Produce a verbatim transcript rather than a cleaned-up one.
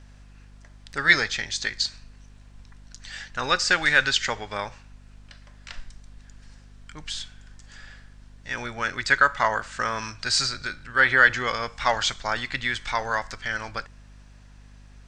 the relay change states. Now let's say we had this trouble bell. Oops. And we went. We took our power from. This is right here. I drew a power supply. You could use power off the panel, but